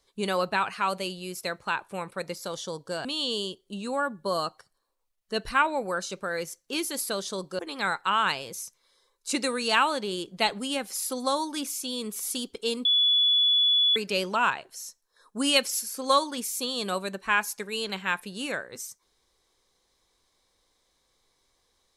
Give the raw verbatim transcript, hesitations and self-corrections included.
you know, about how they use their platform for the social good. To me, your book, The Power Worshippers, is a social good, opening our eyes to the reality that we have slowly seen seep into everyday lives. We have slowly seen over the past three and a half years